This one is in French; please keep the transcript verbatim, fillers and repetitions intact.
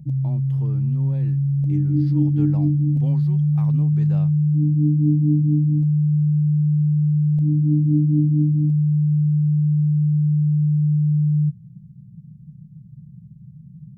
Entre Noël et le jour de l'an. Bonjour Arnaud Béda.